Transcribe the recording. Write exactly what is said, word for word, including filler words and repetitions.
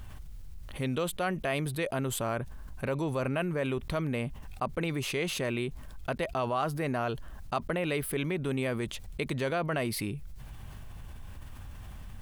Hindustan Times ਦੇ ਅਨੁਸਾਰ, ਰਘੁਵਰਨਨ ਵੇਲੁਥਮ ਨੇ ਆਪਣੀ ਵਿਸ਼ੇਸ਼ ਸ਼ੈਲੀ ਅਤੇ ਆਵਾਜ਼ ਦੇ ਨਾਲ ਆਪਣੇ ਲਈ ਫਿਲਮੀ ਦੁਨੀਆ ਵਿੱਚ ਇੱਕ ਜਗ੍ਹਾ ਬਣਾਈ ਸੀ।